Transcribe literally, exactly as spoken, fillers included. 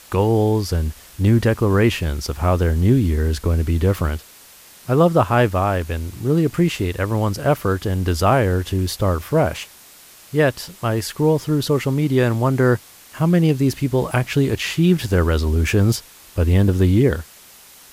goals and new declarations of how their new year is going to be different. I love the high vibe and really appreciate everyone's effort and desire to start fresh. Yet, I scroll through social media and wonder how many of these people actually achieved their resolutions by the end of the year.